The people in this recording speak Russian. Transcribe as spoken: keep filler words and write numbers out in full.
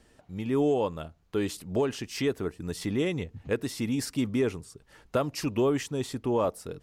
миллиона, то есть больше четверти населения, это сирийские беженцы. Там чудовищная ситуация.